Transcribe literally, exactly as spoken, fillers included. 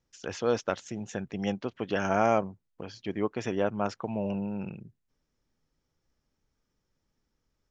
Eso de estar sin sentimientos, pues ya, pues yo digo que sería más como un,